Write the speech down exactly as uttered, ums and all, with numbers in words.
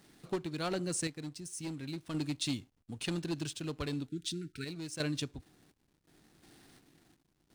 కోటి విరాళంగా సేకరించి సీఎం రిలీఫ్ ఫండ్కి ఇచ్చి ముఖ్యమంత్రి దృష్టిలో పడేందుకు చిన్న ట్రయల్ వేశారని చెప్పు